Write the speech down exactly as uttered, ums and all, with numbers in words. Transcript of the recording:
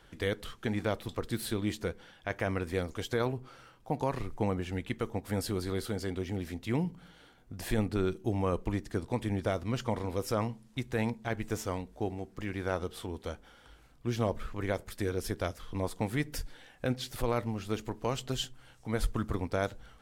Teto, candidato do Partido Socialista à Câmara de Viana do Castelo, concorre com a mesma equipa com que venceu as eleições em dois mil e vinte e um, defende uma política de continuidade, mas com renovação, e tem a habitação como prioridade absoluta. Luís Nobre, obrigado por ter aceitado o nosso convite. Antes de falarmos das propostas, começo por lhe perguntar